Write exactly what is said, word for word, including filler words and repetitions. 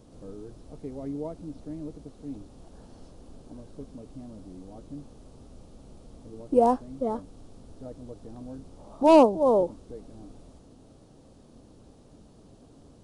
Birds. Okay, while you're watching the screen, look at the screen. I'm going to switch my camera view. You watching? Are you watching yeah, the screen? Yeah. So I can look downward? Whoa, whoa. Straight down.